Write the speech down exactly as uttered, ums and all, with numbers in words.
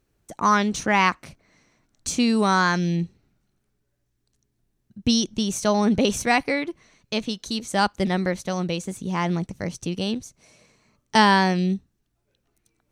on track to um, beat the stolen base record if he keeps up the number of stolen bases he had in like the first two games. Um,